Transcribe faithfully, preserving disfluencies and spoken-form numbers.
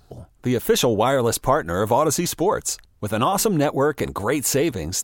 the official wireless partner of Odyssey Sports. With an awesome network and great savings,